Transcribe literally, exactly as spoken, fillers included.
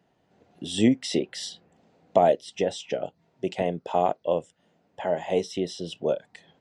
Zeuxis, by its gesture, became part of Parrhasius's work.